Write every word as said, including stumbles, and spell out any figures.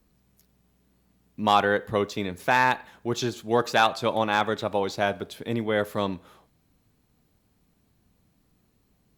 moderate protein and fat, which is works out to, on average, I've always had bet- anywhere from